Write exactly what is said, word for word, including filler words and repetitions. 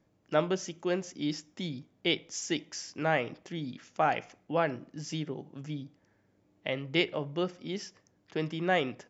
Number sequence is T eight six nine three five one zero V and date of birth is twenty ninth